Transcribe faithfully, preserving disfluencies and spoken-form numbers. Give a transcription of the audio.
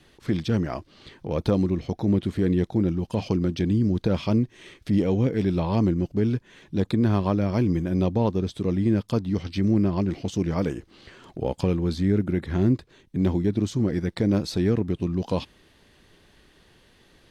في الجامعة. وتأمل الحكومة في أن يكون اللقاح المجاني متاحا في أوائل العام المقبل، لكنها على علم أن بعض الأستراليين قد يحجمون عن الحصول عليه. وقال الوزير غريغ هانت إنه يدرس ما إذا كان سيربط اللقاح